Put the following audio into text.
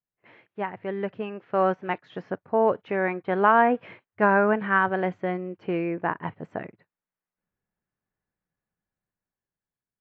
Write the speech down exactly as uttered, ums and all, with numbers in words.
Yeah, if you're looking for some extra support during July, go and have a listen to that episode.